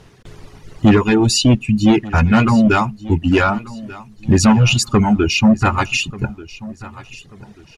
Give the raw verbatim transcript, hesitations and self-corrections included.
Il aurait aussi étudié à Nalanda, au Bihar, les enregistrements de chants Tarakshita.